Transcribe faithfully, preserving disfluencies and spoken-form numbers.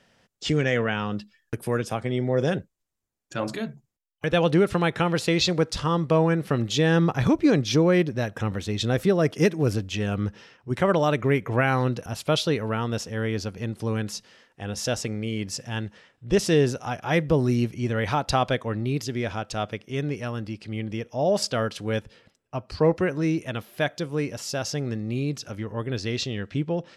Q and A round. Look forward to talking to you more then. Sounds good. All right, that will do it for my conversation with Tom Bowen from Gem. I hope you enjoyed that conversation. I feel like it was a gem. We covered a lot of great ground, especially around this areas of influence and assessing needs. And this is, I, I believe, either a hot topic or needs to be a hot topic in the L and D community. It all starts with appropriately and effectively assessing the needs of your organization, your people,